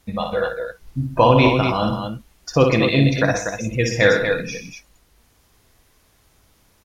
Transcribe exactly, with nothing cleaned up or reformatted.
mother, Boni Khan, took an interest in his heritage.